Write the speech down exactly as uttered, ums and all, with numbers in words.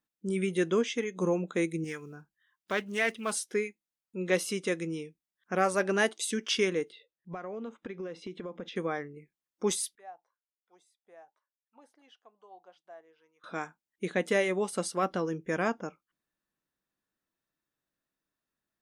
не видя дочери, громко и гневно. «Поднять мосты, гасить огни, разогнать всю челядь, баронов пригласить в опочивальни. Пусть спят, пусть спят. Мы слишком долго ждали жениха, и хотя его сосватал император,